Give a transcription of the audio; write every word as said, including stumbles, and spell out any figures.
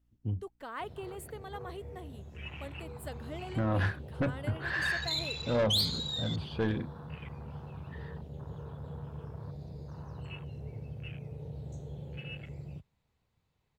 हं. तू काय केलेस ते मला माहीत नाही, पण ते चघळलेले हां. पीठ घाणेरडे दिसत आहे. Oh, I'm so